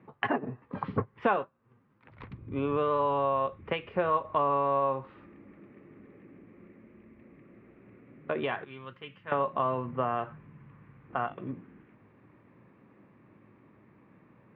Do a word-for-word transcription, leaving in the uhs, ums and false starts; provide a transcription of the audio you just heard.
So, we will take care of... Oh yeah, we will take care of the... Uh,